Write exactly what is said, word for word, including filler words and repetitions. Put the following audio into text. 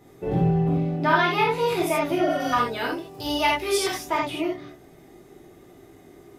Dans la galerie réservée au uranium, il y a plusieurs statues